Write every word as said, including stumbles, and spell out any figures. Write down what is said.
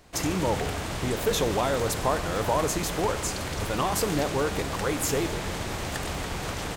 T-Mobile, the official wireless partner of Odyssey Sports. With an awesome network and great savings.